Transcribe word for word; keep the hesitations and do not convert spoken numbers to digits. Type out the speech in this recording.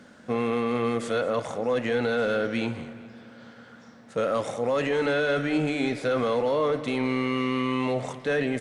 فأخرجنا به فأخرجنا به ثمرات مختلفة